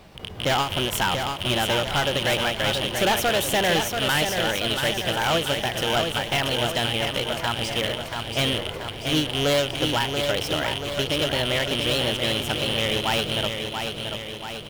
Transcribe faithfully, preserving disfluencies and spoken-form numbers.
They're all from the South. You know, they were part of the Great Migration. So that sort of centers my story in Detroit, because I always look back to what my family has done here, what they've accomplished here, and we live the Black Detroit story. We think of the American dream as being something very white, middle, white, middle, white.